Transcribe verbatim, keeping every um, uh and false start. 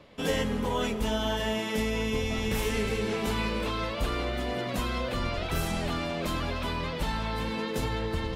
lên mỗi ngày.